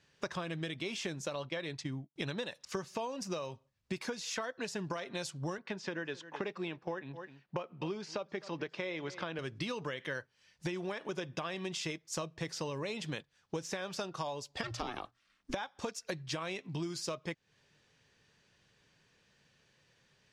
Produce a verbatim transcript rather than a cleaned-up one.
the kind of mitigations that I'll get into in a minute. For phones, though, because sharpness and brightness weren't considered as critically important, but blue subpixel decay was kind of a deal breaker, they went with a diamond-shaped subpixel arrangement, what Samsung calls pentile. That puts a giant blue subpixel